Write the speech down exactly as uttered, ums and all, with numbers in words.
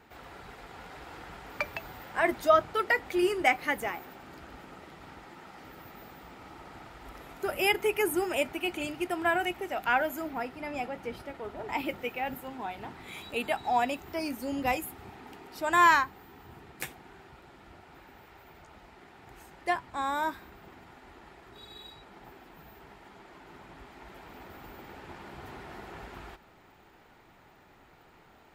আর যতটা ক্লিন দেখা যায়। তো এর থেকে জুম, এর থেকে ক্লিন কি তোমরা আরও দেখতে চাও? আরও জুম হয় কিনা আমি একবার চেষ্টা করবো। না, এর থেকে আর জুম হয় না, এইটা অনেকটাই জুম গাইস। শোনা তা আহ